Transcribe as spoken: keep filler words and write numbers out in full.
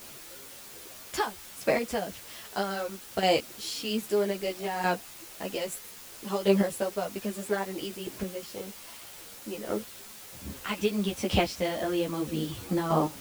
tough. It's very tough. Um, but she's doing a good job, I guess, holding herself up because it's not an easy position, you know. I didn't get to catch the Aaliyah movie. No,